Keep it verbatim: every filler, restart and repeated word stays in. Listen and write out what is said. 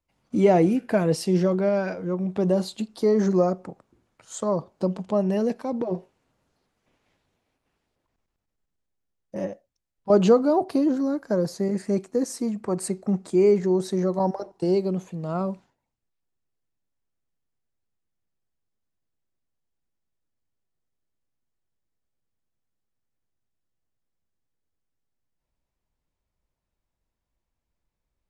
E aí, cara, você joga, joga um pedaço de queijo lá, pô. Só, tampa a panela e acabou. É, pode jogar um queijo lá, cara. Você, você é que decide. Pode ser com queijo ou você jogar uma manteiga no final.